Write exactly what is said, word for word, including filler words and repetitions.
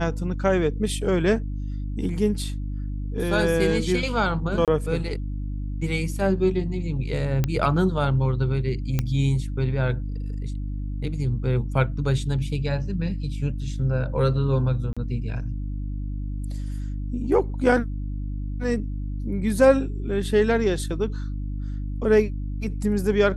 hayatını kaybetmiş. Öyle ilginç Sen senin e, şey bir var mı? coğrafya. Böyle bireysel böyle ne bileyim e, bir anın var mı orada böyle ilginç böyle bir ar- e, ne bileyim böyle farklı başına bir şey geldi mi? Hiç yurt dışında orada da olmak zorunda değil yani. Yok yani güzel şeyler yaşadık. Oraya gittiğimizde bir